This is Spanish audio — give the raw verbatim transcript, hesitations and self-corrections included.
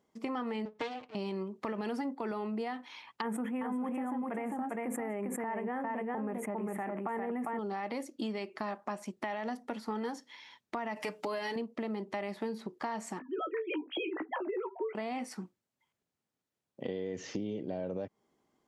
Últimamente, en, por lo menos en Colombia, han surgido, han surgido muchas, empresas muchas empresas que se encargan de comercializar, de comercializar paneles solares y de capacitar a las personas para que puedan implementar eso en su casa. ¿Qué eso? Eh, sí, la verdad